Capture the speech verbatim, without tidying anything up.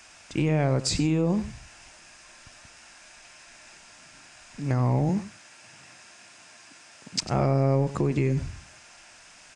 Yeah, let's heal. No. Uh, what can we do?